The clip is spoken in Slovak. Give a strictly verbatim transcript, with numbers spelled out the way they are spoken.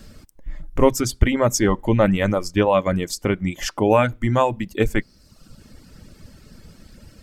Proces prijímacieho konania na vzdelávanie v stredných školách by mal byť efektívny.